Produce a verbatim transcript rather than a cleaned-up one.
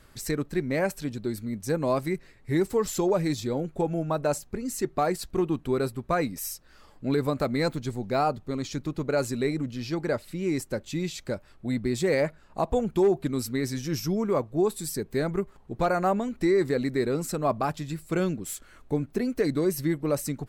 O terceiro trimestre de dois mil e dezenove reforçou a região como uma das principais produtoras do país. Um levantamento divulgado pelo Instituto Brasileiro de Geografia e Estatística, o I B G E, apontou que nos meses de julho, agosto e setembro, o Paraná manteve a liderança no abate de frangos, com trinta e dois vírgula cinco